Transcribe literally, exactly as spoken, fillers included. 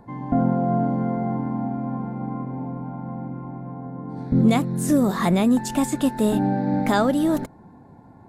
ナッツを鼻に近づけて香りを